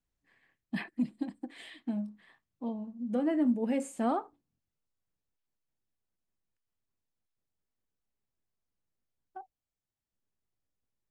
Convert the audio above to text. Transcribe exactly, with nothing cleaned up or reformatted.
응. 어, 너네는 뭐 했어?